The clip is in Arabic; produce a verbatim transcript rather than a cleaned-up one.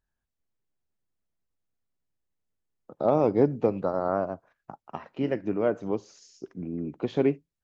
اه جدا ده. احكي لك دلوقتي، بص الكشري